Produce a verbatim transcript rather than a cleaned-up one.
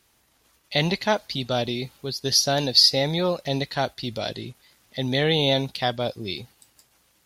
Endicott Peabody was the son of Samuel Endicott Peabody and Mary Ann Cabot Lee.